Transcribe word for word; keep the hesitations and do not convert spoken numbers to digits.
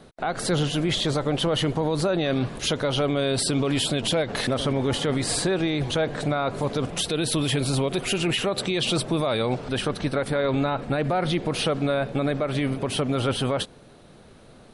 Akcja rzeczywiście zakończyła się powodzeniem. Przekażemy symboliczny czek naszemu gościowi z Syrii. Czek na kwotę czterysta tysięcy złotych, przy czym środki jeszcze spływają. Te środki trafiają na najbardziej potrzebne, na najbardziej potrzebne rzeczy właśnie.